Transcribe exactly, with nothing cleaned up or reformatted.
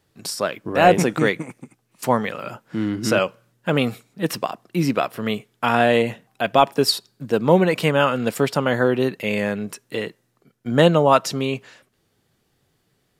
It's like, right. That's a great formula. Mm-hmm. So, I mean, it's a bop. Easy bop for me. I I bopped this the moment it came out and the first time I heard it, and it meant a lot to me.